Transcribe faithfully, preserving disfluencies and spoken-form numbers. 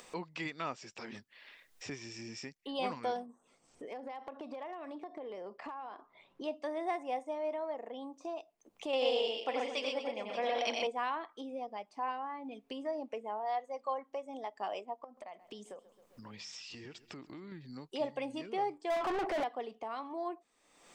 Ok, no, sí está bien. Sí, sí, sí, sí. Y bueno, entonces, o sea, porque yo era la única que lo educaba. Y entonces hacía severo berrinche que, por eso digo que tenía un problema. Empezaba y se agachaba en el piso y empezaba a darse golpes en la cabeza contra el piso. No es cierto. Uy, no. Y al principio miedo. Yo como que la colitaba mucho.